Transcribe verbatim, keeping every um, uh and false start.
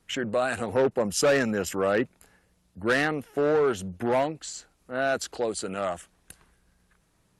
Pictured by, and I hope I'm saying this right, Grand Fours Bronx. That's close enough.